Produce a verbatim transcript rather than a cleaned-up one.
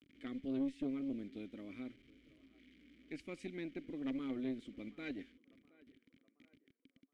campo de visión al momento de trabajar. Es fácilmente programable en su pantalla.